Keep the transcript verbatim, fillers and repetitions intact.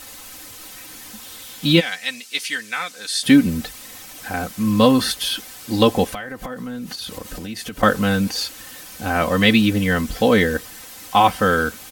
Yeah, and if you're not a student, uh, most local fire departments or police departments, uh, or maybe even your employer, offer